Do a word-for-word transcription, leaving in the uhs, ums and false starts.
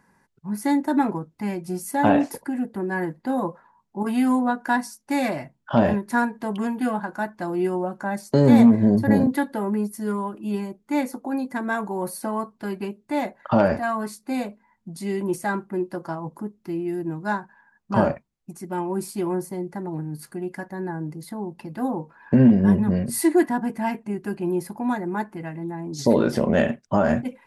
温泉卵って実際にはい。作るとなると、お湯を沸かして、はい。あの、ちゃんと分量を測ったお湯を沸かしうて、ん、うん、うん、うん。それにちょっとお水を入れて、そこに卵をそーっと入れて、はい。蓋をしてじゅうに、さんぷんとか置くっていうのが、まあ、はい。一番美味しい温泉卵の作り方なんでしょうけど、うん、うん、うあの、ん。すぐ食べたいっていう時にそこまで待ってられないんですそうですよね。よね。はい。で、